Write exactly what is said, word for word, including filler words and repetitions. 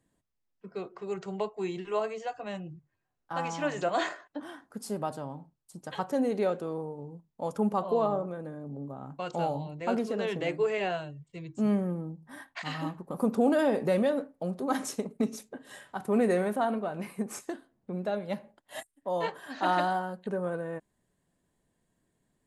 그 그걸 돈 받고 일로 하기 시작하면 하기 아, 싫어지잖아. 그치, 맞아. 진짜 같은 일이어도 어, 돈 받고 어, 하면은 뭔가 맞아. 어, 어, 내가 하기 돈을 내고 싫어지는. 해야 재밌지. 음, 아, 그렇구나. 그럼 돈을 내면 엉뚱한 질문이지만, 아, 돈을 내면서 하는 거 아니겠지? 농담이야. 어, 아, 그러면은